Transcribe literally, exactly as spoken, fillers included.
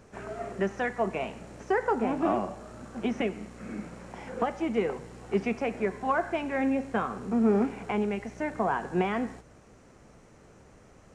The circle game. Circle game. Mm-hmm. Oh. You see, what you do is you take your forefinger and your thumb, mm-hmm. and you make a circle out of it. Man's